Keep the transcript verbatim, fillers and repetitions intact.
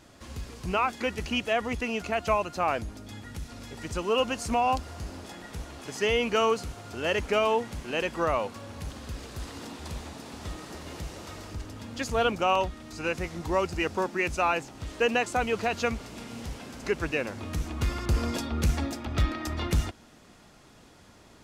It's not good to keep everything you catch all the time. If it's a little bit small, the saying goes, let it go, let it grow. Just let them go so that they can grow to the appropriate size. Then next time you'll catch them, it's good for dinner.